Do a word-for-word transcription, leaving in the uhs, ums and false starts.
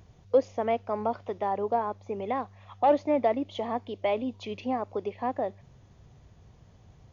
उस समय कमबख्त दारोगा आपसे मिला और उसने दलीप शाह की पहली चिट्ठियां आपको दिखाकर